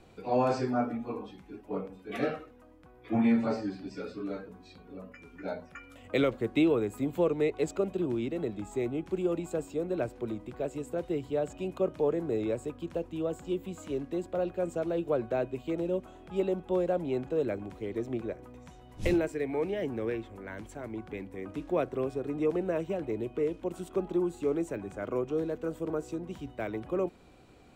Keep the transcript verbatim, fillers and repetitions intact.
No va a ser más de información que podemos tener, un énfasis especial sobre la condición de la mujer migrante. El objetivo de este informe es contribuir en el diseño y priorización de las políticas y estrategias que incorporen medidas equitativas y eficientes para alcanzar la igualdad de género y el empoderamiento de las mujeres migrantes. En la ceremonia Innovation Land Summit veinte veinticuatro se rindió homenaje al D N P por sus contribuciones al desarrollo de la transformación digital en Colombia.